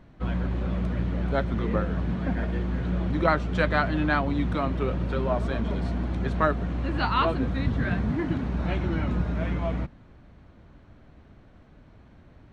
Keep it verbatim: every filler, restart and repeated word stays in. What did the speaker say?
That's a good burger. You guys should check out In-N-Out when you come to, to Los Angeles. It's perfect. This is an awesome food truck. Thank you, ma'am.